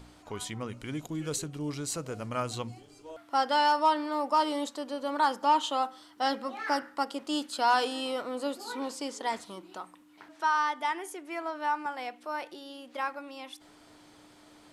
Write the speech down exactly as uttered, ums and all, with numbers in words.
koji su imali priliku i da se druže sa Deda Mrazom. Pa da, ja volim Novu godinu što je Deda Mraz došao, zbog paketića i zašto smo svi srećni tako. Pa danas je bilo veoma lepo i drago mi je što